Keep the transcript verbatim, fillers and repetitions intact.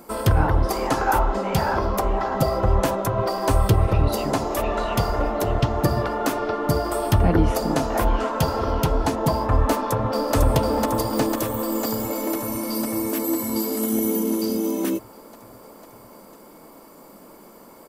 fusion, talisman,